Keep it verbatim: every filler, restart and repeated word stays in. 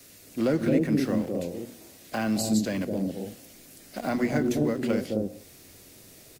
locally controlled and sustainable. And we hope to work closely